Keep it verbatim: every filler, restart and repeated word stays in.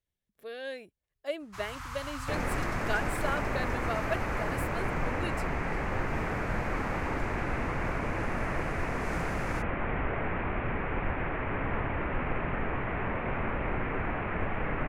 وٲے، أمۍ بینک مینیجرن سۭتۍ کتھ صاف کرنہٕ باپتھ گرس منٛز بُنگٕج۔